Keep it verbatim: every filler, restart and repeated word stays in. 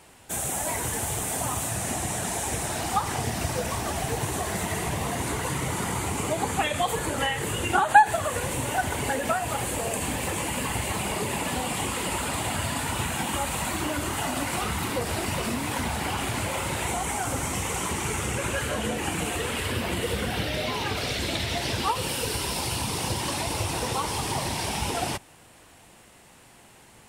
너무 밟아서 그래. 잘 밟았어.